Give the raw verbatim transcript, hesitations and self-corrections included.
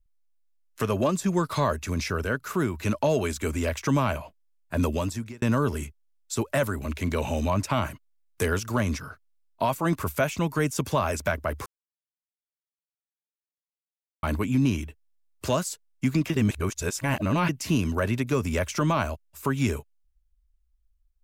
For the ones who work hard to ensure their crew can always go the extra mile, and the ones who get in early so everyone can go home on time, there's Grainger, offering professional-grade supplies backed by find what you need. Plus, you can get a team ready to go the extra mile for you.